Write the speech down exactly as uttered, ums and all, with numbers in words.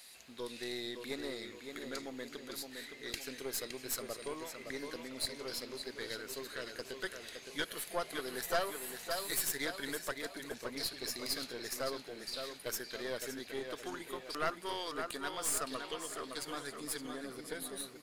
donde viene en primer momento pues, el Centro de Salud de San Bartolo, viene también un Centro de Salud de Vega de Soja de Catepec y otros cuatro del Estado. Ese sería el primer paquete de compromiso que se hizo entre el Estado con la Secretaría de Hacienda y Crédito Público, hablando de que nada más San Bartolo creo que es más de quince millones de pesos.